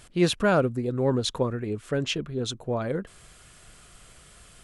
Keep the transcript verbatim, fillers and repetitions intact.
He is proud of the enormous quantity of friendship he has acquired.